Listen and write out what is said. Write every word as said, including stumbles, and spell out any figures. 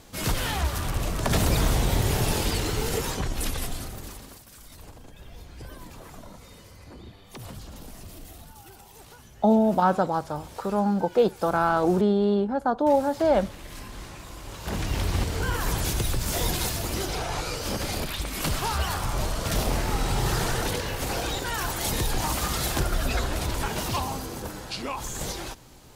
어, 맞아, 맞아. 그런 거 꽤 있더라. 우리 회사도 사실